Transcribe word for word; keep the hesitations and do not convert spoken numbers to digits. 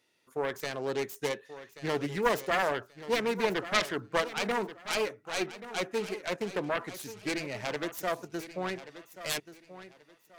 Forex analytics that, you know, the U S dollar, yeah, maybe under pressure, but I don't, I, I, I think, I think the market's just getting ahead of itself at this point, and